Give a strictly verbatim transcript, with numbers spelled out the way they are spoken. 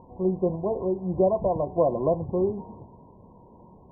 sleeping. What, you got up at like what, eleven thirty?